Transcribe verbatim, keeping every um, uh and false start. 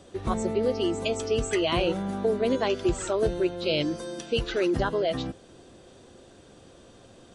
Possibilities, S D C A, or renovate this solid brick gem, featuring double-etched